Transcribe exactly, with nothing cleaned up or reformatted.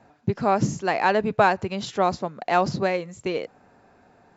because like other people are taking straws from elsewhere instead